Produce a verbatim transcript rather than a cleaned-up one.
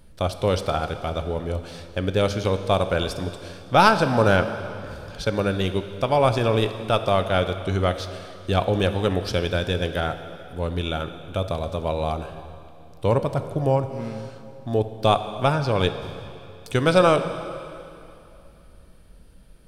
taas toista ääripäätä huomioon. En tiedä, olisiko se ollut tarpeellista, mutta vähän semmoinen, semmoinen niinku, tavallaan siinä oli dataa käytetty hyväksi ja omia kokemuksia, mitä ei tietenkään voi millään datalla tavallaan torpata kumoon, mm. mutta vähän se oli, kyllä mä sanoin,